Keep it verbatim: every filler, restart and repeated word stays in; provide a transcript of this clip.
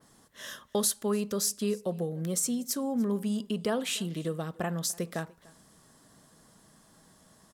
O spojitosti obou měsíců mluví i další lidová pranostika.